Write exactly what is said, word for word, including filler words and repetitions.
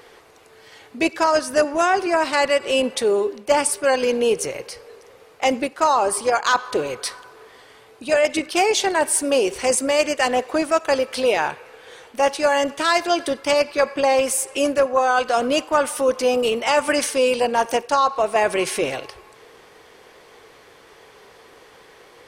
Because the world you're headed into desperately needs it, and because you're up to it. Your education at Smith has made it unequivocally clear that you're entitled to take your place in the world on equal footing in every field and at the top of every field.